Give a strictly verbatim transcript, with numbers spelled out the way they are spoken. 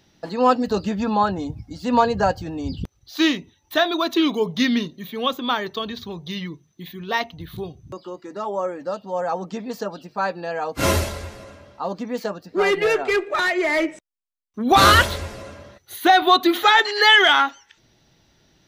And you want me to give you money? Is it money that you need? See, tell me what you go give me if you want to return this phone give you, if you like the phone. Okay, okay, don't worry, don't worry. I will give you seventy-five naira, okay? I will give you seventy-five naira. Will you keep quiet? What? seventy-five naira?